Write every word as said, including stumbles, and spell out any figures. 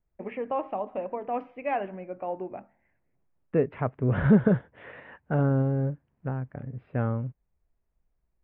也不是到小腿或者到膝盖的这么一个高度吧？对，差不多。嗯，拉杆箱。